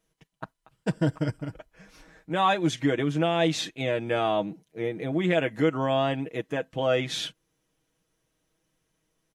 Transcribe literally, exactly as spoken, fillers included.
No, it was good. It was nice, and, um, and and we had a good run at that place.